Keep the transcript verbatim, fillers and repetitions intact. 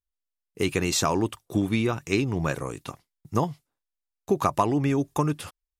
Eikä niissä ollut kuvia, ei numeroita. No, kukapa lumiukko nyt